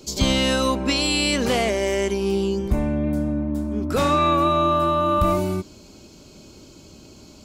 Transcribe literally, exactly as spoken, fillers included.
Still be letting go.